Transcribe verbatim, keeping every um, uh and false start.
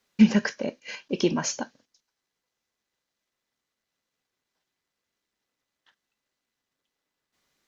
みたくて行きました。